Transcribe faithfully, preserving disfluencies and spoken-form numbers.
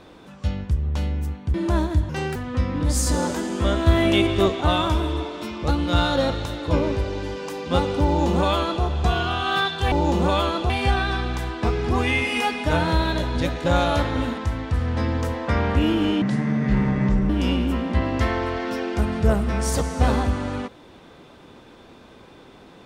Saan man ito ang pangarap ko, makuha mo pa, kuha mo yan, ako'y akan at yakapin. mm, mm, Hanggang sa pag